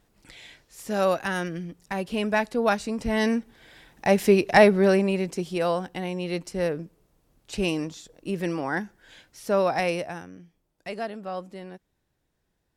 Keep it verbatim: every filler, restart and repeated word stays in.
So um, I came back to Washington. I fe- I really needed to heal, and I needed to change even more. So I um, I got involved in